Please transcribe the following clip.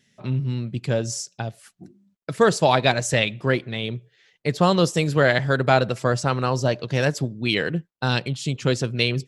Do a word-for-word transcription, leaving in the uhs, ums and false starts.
Mm-hmm, because uh, first of all, I gotta say, great name. It's one of those things where I heard about it the first time and I was like, okay, that's weird. Uh, interesting choice of names.